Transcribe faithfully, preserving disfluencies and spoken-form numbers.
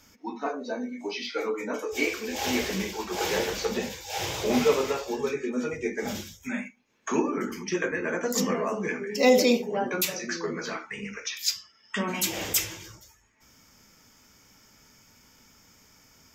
भूतकाल में जाने की कोशिश करोगे ना तो एक मिनट के लिए फिल्मी फोटो कर जाएगा, समझे? फोन का बदला फोन वाली फिल्में तो नहीं देखते ना? नहीं। गुड, मुझे लगने लगा था तुम मरवाओगे हमें। चल जी। क्वांटम फिजिक्स कोई मजाक नहीं है बच्चे।